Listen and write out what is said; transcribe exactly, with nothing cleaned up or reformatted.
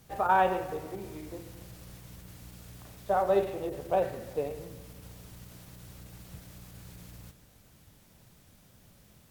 satisfied and believed that salvation is a present thing,